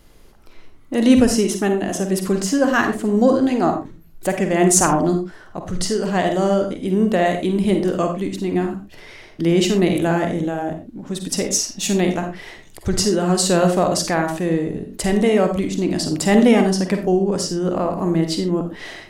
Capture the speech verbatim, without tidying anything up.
Ja, lige præcis. Men altså, hvis politiet har en formodning om, der kan være en savnet, og politiet har allerede inden da indhentet oplysninger, lægejournaler eller hospitalsjournaler. Politiet har sørget for at skaffe tandlægeoplysninger, som tandlægerne så kan bruge og sidde og, og matche imod.